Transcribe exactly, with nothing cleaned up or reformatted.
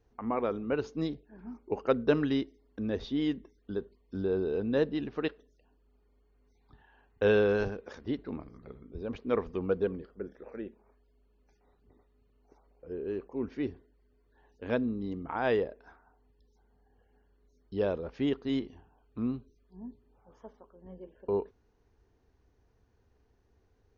عمارة المرسني وقدم لي نشيد للنادي الافريقي. أه خديته، ما لازمش نرفضه ما دامني قبلت الاخرين. أه يقول فيه: غني معايا يا رفيقي. وصفق النادي الافريقي.